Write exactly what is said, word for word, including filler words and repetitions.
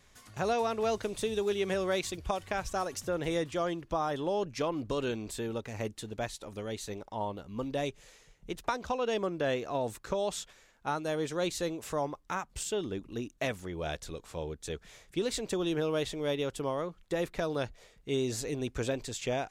Hello and welcome to the William Hill Racing Podcast. Alex Dunn here, joined by Lord John Budden to look ahead to the best of the racing on Monday. It's Bank Holiday Monday, of course, and there is racing from absolutely everywhere to look forward to. If you listen to William Hill Racing Radio tomorrow, Dave Kellner is in the presenter's chair,